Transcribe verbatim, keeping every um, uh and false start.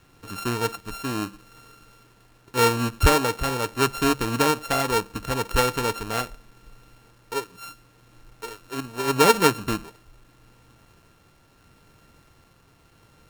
you see what you perceive. And you tell like kind of like your truth, and you don't try to become a character that you're not. It, it, it resonates with people.